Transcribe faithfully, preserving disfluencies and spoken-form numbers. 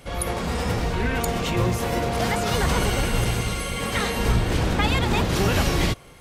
気をつけて。私に任せて。頼るね。これだ。